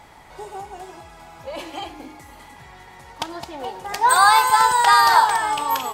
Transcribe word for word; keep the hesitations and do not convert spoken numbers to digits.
楽しみ。